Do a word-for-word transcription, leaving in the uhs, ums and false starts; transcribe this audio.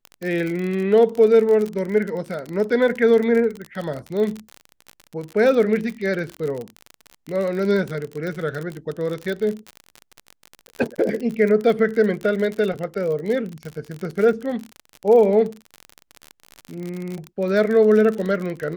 el no poder dormir, o sea, no tener que dormir jamás, ¿no? Pues puedes dormir si quieres, pero no, no es necesario. Podrías trabajar veinticuatro horas siete y que no te afecte mentalmente la falta de dormir, si te sientes fresco, o mmm, poder no volver a comer nunca.